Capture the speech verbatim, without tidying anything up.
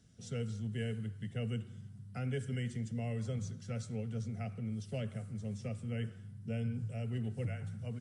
Services will be able to be covered, and if the meeting tomorrow is unsuccessful or it doesn't happen and the strike happens on Saturday, then uh, we will put it out to the public.